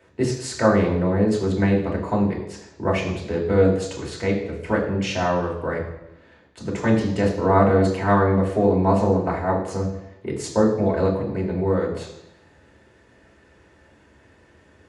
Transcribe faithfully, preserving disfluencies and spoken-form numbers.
This scurrying noise was made by the convicts rushing to their berths to escape the threatened shower of grape. To the twenty desperadoes cowering before the muzzle of the howitzer, it spoke more eloquently than words.